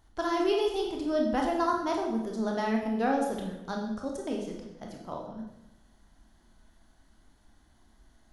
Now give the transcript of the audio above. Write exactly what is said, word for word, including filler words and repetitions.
But I really think that you had better not meddle with little American girls that are uncultivated, as you call them.